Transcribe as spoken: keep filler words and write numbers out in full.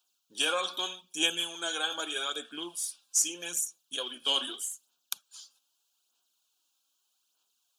Geraldton tiene una gran variedad de clubs, cines y auditorios.